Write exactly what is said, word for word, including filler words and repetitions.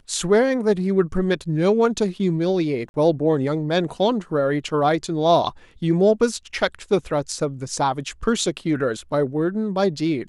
swearing that he would permit no one to humiliate well-born young men contrary to right and law. Eumolpus checked the threats of the savage persecutors by word and by deed.